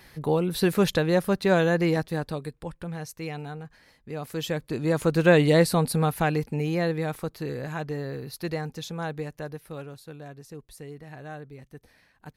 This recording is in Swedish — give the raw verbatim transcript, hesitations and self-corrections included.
golv. Så det första vi har fått göra det är att vi har tagit bort de här stenarna. Vi har försökt, vi har fått röja i sånt som har fallit ner. Vi har fått, hade studenter som arbetade för oss och lärde sig upp sig i det här arbetet. Att